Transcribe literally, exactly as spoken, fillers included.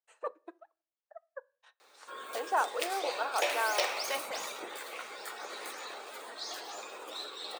很少，因为我们好像在想。